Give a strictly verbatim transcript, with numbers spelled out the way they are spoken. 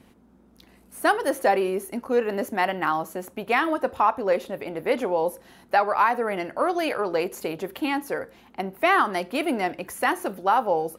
Some of the studies included in this meta-analysis began with a population of individuals that were either in an early or late stage of cancer and found that giving them excessive levels